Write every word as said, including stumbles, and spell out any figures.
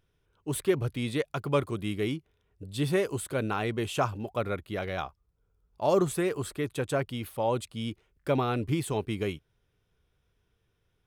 اس کے بھتیجے اکبر کو دی گئی جسے اس کا نائب شاہ مقرر کیا گیا اور اسے اس کے چچا کی فوج کی کمان بھی سونپی گئی۔